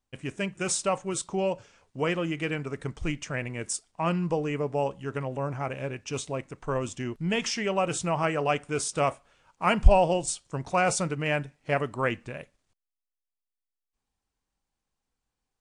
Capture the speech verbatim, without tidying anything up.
If you think this stuff was cool, wait till you get into the complete training. It's unbelievable. You're going to learn how to edit just like the pros do. Make sure you let us know how you like this stuff. I'm Paul Holtz from Class on Demand. Have a great day.